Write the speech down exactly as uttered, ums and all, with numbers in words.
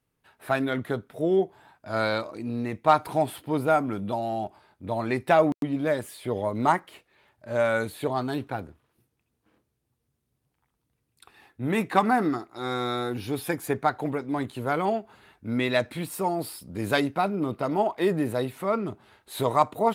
Final Cut Pro euh, n'est pas transposable dans, dans l'état où il est sur Mac euh, sur un iPad. Mais quand même, euh, je sais que c'est pas complètement équivalent, mais la puissance des iPads notamment et des iPhones se rapproche